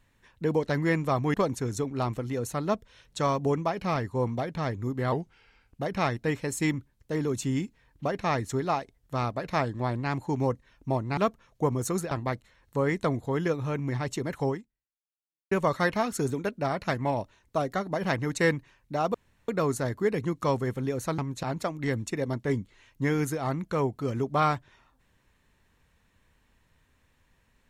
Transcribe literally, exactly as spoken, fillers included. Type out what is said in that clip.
được Bộ Tài nguyên và Môi trường sử dụng làm vật liệu san lấp cho bốn bãi thải gồm bãi thải Núi Béo, bãi thải Tây Khe Sim, Tây Lộ Chí, bãi thải Suối Lại và bãi thải ngoài Nam khu một, mỏ Nam Lấp của một số dự án Bạch với tổng khối lượng hơn mười hai triệu mét khối. Đưa vào khai thác sử dụng đất đá thải mỏ tại các bãi thải nêu trên đã bước đầu giải quyết được nhu cầu về vật liệu san lấp chán trọng điểm trên địa bàn tỉnh như dự án cầu Cửa Lục ba,